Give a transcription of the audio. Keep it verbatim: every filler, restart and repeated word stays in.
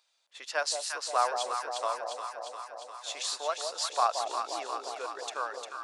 She tests the flowers with her tongue. She selects the spots that will yield a good return.